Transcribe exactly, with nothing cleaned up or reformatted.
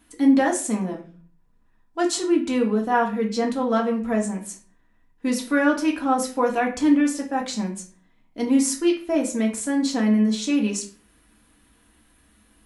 and does sing them. What should we do without her gentle, loving presence, whose frailty calls forth our tenderest affections, and whose sweet face makes sunshine in the shady